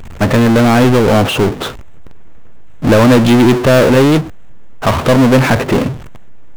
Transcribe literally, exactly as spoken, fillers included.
المكان اللي انا عايزه وابقى مبسوط. لو انا الجي بي اي بتاعي قليل هختار ما بين حاجتين،